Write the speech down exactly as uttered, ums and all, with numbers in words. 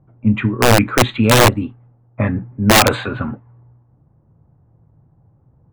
into early Christianity and Gnosticism.